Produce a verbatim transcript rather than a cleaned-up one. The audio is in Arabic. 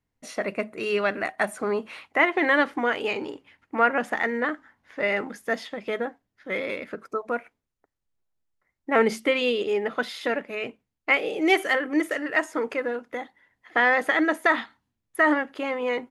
الشركات إيه والّا أسهم إيه، أنت عارف إن أنا في م يعني في مرّة سألنا في مستشفى كده في في أكتوبر لو نشتري نخش شركة إيه، آآ نسأل بنسأل الأسهم كده وبتاع، فسألنا السهم، سهم بكام يعني؟